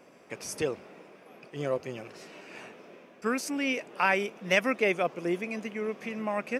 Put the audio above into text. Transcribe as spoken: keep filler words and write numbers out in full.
Still, in your opinion? Personally, I never gave up believing in the European market.